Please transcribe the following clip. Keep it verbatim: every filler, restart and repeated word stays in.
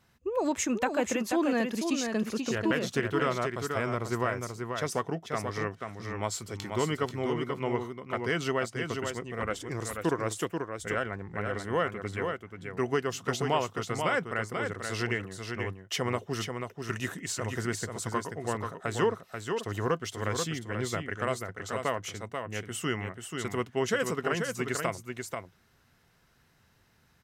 Ну, в общем, ну, такая, в общем традиционная, такая традиционная туристическая инфраструктура. И опять же, территория, она территория постоянно развивается. развивается. Сейчас вокруг Сейчас там, уже, там уже масса таких масса домиков, новых, новых, новых коттеджей возникла. Инфраструктура растет, растет. Реально, они, они развивают это дело. Другое дело, что, конечно, мало кто это знает про это озеро, к сожалению. Чем она хуже других из самых известных высокогорных озер, что в Европе, что в России, я не знаю, прекрасная красота вообще неописуемая. С этого получается, это граница с Дагестаном.